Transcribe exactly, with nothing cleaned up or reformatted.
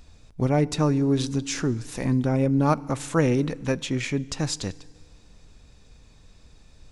What I tell you is the truth, and I am not afraid that you should test it.